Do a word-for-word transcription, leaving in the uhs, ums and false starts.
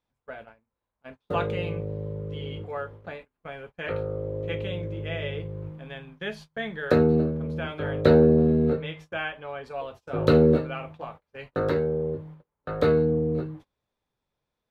spread. I'm I'm plucking the or playing playing the pick, picking the A, and then this finger comes down there and makes that noise all itself without a pluck. See?